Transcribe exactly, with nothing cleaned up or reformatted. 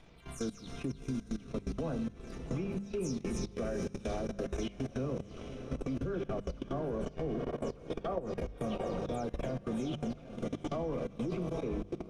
fifteen twenty-one, we've seen these stars of God that they should know. We heard how the power of hope, the power that comes from God's affirmation, the power of living faith,